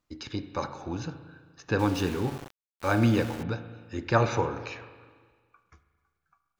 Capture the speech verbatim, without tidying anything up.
écrite par Cruz, Steve Angello, Rami Yacoub et Carl Falk.